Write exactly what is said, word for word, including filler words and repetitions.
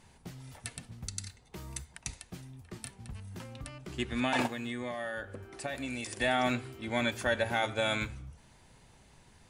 Keep in mind when you are tightening these down, you want to try to have them